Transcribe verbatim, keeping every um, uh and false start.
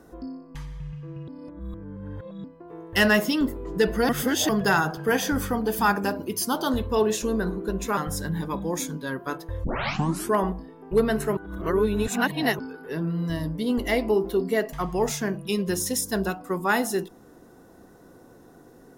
And I think the pressure from that, pressure from the fact that it's not only Polish women who can trans and have abortion there, but from women from um, being able to get abortion in the system that provides it